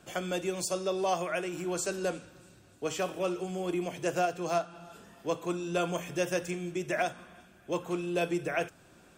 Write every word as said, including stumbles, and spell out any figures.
محمد صلى الله عليه وسلم: وشر الأمور محدثاتها، وكل محدثة بدعة، وكل بدعة